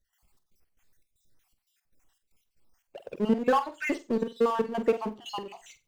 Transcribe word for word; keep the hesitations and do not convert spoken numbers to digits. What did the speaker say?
No, pues no, no tengo planes.